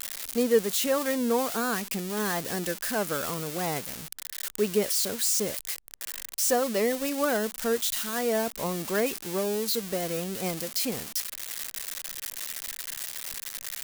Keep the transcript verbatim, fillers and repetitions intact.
Neither the children nor I can ride under cover on a wagon. We get so sick. So there we were, perched high up on great rolls of bedding and a tent.